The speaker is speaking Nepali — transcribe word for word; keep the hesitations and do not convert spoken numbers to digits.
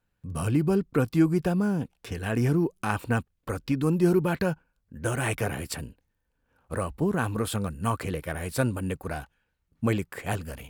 भलिबल प्रतियोगितामा खेलाडीहरू आफ्ना प्रतिद्वन्द्वीहरूबाट डराएका रहेछन् र पो राम्रोसँग नखेलेका रहेछन् भन्ने कुरा मैले ख्याल गरेँ।